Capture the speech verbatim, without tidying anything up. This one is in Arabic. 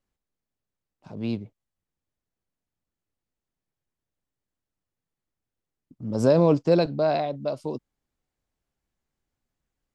حبيبي. ما زي ما قلت لك بقى، قاعد بقى فوق.